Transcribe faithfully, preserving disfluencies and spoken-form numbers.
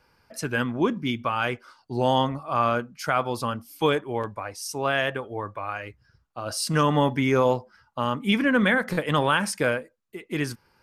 to them would be by long uh, travels on foot or by sled or by uh, snowmobile. Um, even in America, in Alaska, it, it is